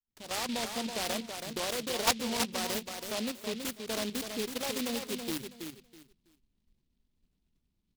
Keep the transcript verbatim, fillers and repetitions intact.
ਖਰਾਬ ਮੌਸਮ ਕਾਰਨ ਦੌਰੇ ਦੇ ਰੱਦ ਹੋਣ ਬਾਰੇ ਸਾਨੂੰ ਸੂਚਿਤ ਕਰਨ ਦੀ ਚੇਤਨਾ ਵੀ ਨਹੀਂ ਕੀਤੀ।